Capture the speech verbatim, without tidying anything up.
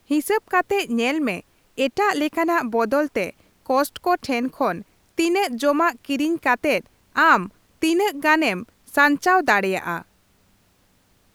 ᱦᱤᱥᱟᱹᱵ ᱠᱟᱛᱮᱜ ᱧᱮᱞ ᱢᱮ ᱮᱴᱟᱜ ᱞᱮᱠᱟᱱᱟᱜ ᱵᱚᱫᱚᱞ ᱛᱮ ᱠᱚᱥᱴᱠᱳ ᱴᱷᱮᱱ ᱠᱷᱚᱱ ᱛᱤᱱᱟᱹᱜ ᱡᱚᱢᱟᱜ ᱠᱤᱨᱤᱧ ᱠᱟᱛᱮᱫ ᱟᱢ ᱛᱤᱱᱟᱹᱜ ᱜᱟᱱ ᱮᱢ ᱥᱟᱧᱪᱟᱣ ᱫᱟᱲᱮᱭᱟᱜᱼᱟ ᱾